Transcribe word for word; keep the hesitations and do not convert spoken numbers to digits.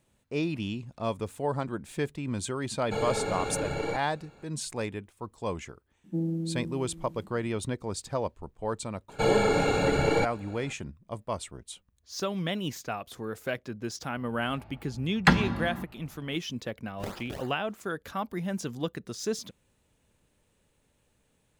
eighty of the four hundred fifty Missouri-side bus stops that had been slated for closure. Saint Louis Public Radio's Nicholas Telep reports on a quarterly reevaluation of bus routes. So many stops were affected this time around because new geographic information technology allowed for a comprehensive look at the system.